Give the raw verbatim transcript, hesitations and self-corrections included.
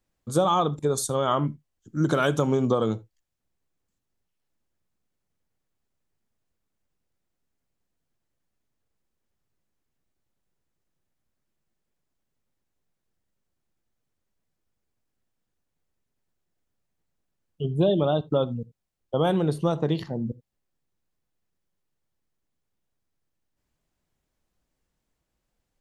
زي العربي كده في الثانويه عام، اللي كان عليه ثمانين درجه. ازاي ملهاش لازمه؟ كمان من اسمها تاريخ هندسه.